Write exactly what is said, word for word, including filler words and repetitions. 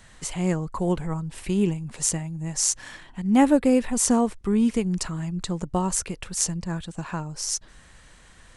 Miss Hale called her unfeeling for saying this, and never gave herself breathing time till the basket was sent out of the house.